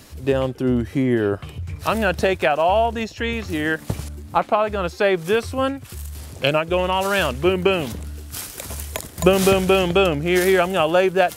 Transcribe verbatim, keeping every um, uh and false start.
down through here. I'm gonna take out all these trees here. I'm probably gonna save this one, and I'm going all around. Boom, boom. Boom, boom, boom, boom. Here, here, I'm gonna lay that